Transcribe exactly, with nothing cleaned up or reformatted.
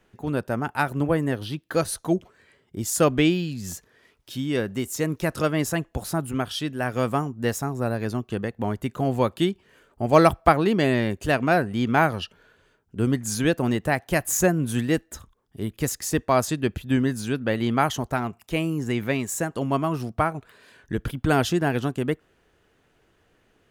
notamment Arnois Énergie, Costco et Sobeys, qui euh, détiennent quatre-vingt-cinq pour cent du marché de la revente d'essence dans la région de Québec, bon, ont été convoqués. On va leur parler, mais clairement, les marges, deux mille dix-huit, on était à quatre cents du litre. Et qu'est-ce qui s'est passé depuis deux mille dix-huit? Bien, les marges sont entre quinze et vingt cents. Au moment où je vous parle, le prix plancher dans la région de Québec